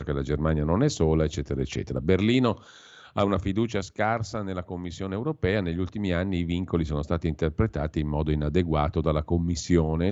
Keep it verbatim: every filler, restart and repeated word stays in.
che la Germania non è sola, eccetera, eccetera. Berlino ha una fiducia scarsa nella Commissione europea. Negli ultimi anni i vincoli sono stati interpretati in modo inadeguato dalla Commissione,